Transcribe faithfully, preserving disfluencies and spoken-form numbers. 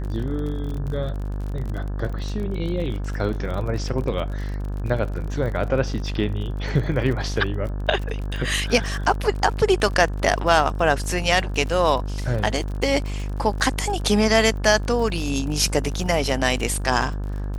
自分がなんか学習に エーアイ を使うっていうのはあんまりしたことがなかったんですが、なんか新しい知見になりましたね、今。いやアプリ、アプリとかってはほら普通にあるけど、はい、あれってこう型に決められた通りにしかできないじゃないですか。